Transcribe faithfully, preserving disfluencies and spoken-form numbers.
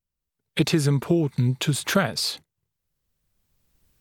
It is important to stress.